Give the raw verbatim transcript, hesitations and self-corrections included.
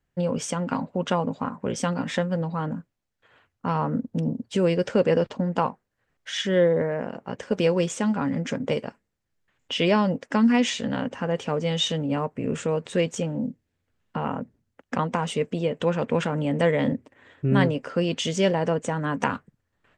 你有香港护照的话，或者香港身份的话呢，啊、你就有一个特别的通道，是呃特别为香港人准备的。只要你刚开始呢，它的条件是你要，比如说最近啊、刚大学毕业多少多少年的人，那嗯你可以直接来到加拿大，